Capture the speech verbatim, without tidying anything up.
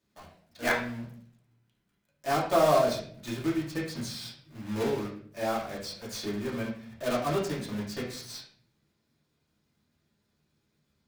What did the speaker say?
Ja. Øhm, er der, altså, det er selvfølgelig tekstens mål er at, at sælge, men er der andre ting, som en tekst